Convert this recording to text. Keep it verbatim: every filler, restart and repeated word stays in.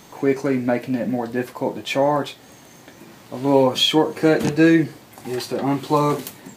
quickly, making it more difficult to charge. A little shortcut to do is to unplug